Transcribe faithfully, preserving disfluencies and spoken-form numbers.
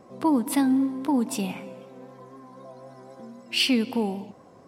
不增不减。是故